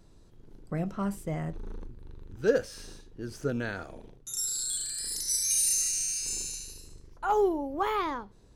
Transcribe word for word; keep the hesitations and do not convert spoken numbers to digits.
Grandpa said, "This is the now." Oh, wow!